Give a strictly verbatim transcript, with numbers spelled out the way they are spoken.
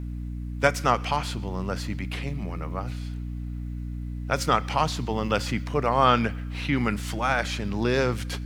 That's not possible unless he became one of us. That's not possible unless he put on human flesh and lived